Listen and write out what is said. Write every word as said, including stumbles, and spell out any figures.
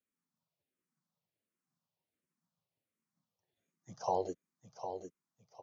They called it, they called it, they called